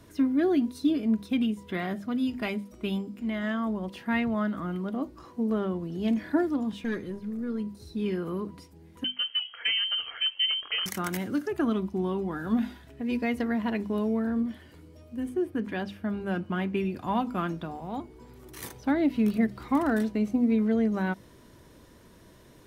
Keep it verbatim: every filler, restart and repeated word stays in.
It's really cute in Kitty's dress. What do you guys think? Now we'll try one on little Chloe, and her little shirt is really cute. On it. It looks like a little glowworm. Have you guys ever had a glowworm? This is the dress from the My Baby All Gone doll. Sorry if you hear cars, they seem to be really loud.